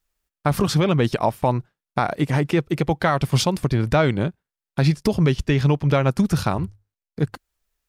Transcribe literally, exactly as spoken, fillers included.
hij vroeg zich wel een beetje af van, ja, ik, ik, heb, ik heb ook kaarten voor Zandvoort in de Duinen. Hij ziet er toch een beetje tegenop om daar naartoe te gaan. Ik,